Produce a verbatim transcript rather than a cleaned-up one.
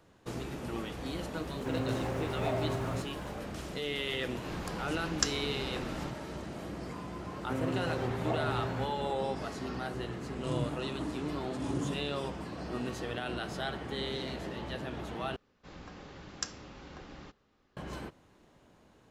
Y esto en concreto, si lo habéis visto así, eh, hablan de acerca de la cultura pop, así más del siglo rollo veintiuno, un museo donde se verán las artes, ya sean visuales.